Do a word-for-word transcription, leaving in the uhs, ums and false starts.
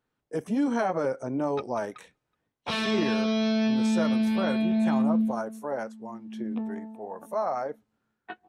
if you have a, a note like here on the seventh fret, if you count up five frets, one, two, three, four, five,